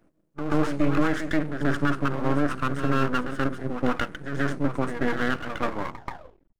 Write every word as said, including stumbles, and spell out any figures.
Those egoistic businessmen always consider themselves important just because they wear a turban.